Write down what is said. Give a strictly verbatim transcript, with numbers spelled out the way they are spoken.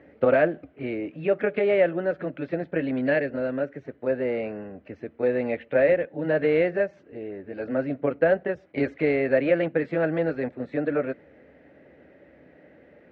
Toral, eh, yo creo que ahí hay algunas conclusiones preliminares nada más que se pueden, que se pueden extraer. Una de ellas, eh, de las más importantes, es que daría la impresión, al menos en función de los